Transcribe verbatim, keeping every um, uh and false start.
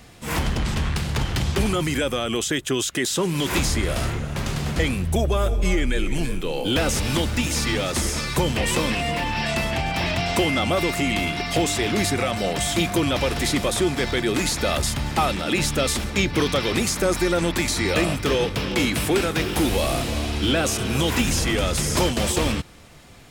Una mirada a los hechos que son noticia en Cuba y en el mundo. Las noticias como son. Con Amado Gil, José Luis Ramos y con la participación de periodistas, analistas y protagonistas de la noticia dentro y fuera de Cuba. Las noticias como son.